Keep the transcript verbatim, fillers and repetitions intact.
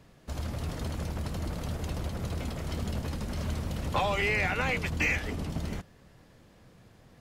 Oh yeah, name's Dizzy.